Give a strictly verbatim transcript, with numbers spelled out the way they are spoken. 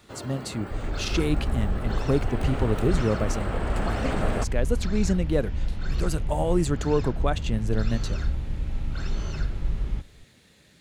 It's meant to shake and, and quake the people of Israel by saying, come on, think about this, guys. Let's reason together. It throws out all these rhetorical questions that are meant to